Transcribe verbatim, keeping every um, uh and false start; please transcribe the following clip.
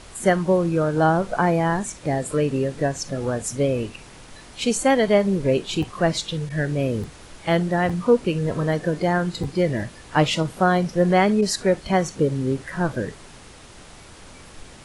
"Semble your love?" I asked, as Lady Augusta was vague. She said at any rate she'd question her maid, and I'm hoping that when I go down to dinner I shall find the manuscript has been recovered.